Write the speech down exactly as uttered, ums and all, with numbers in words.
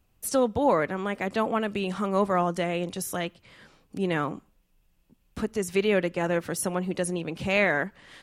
still bored. I'm like, I don't want to be hungover all day and just like, you know, put this video together for someone who doesn't even care.